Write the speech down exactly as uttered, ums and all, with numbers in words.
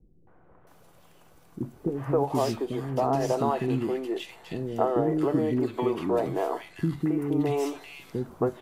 It's so hard to decide. I know I can change it. Alright, let me make it blue for right now. P C name, let's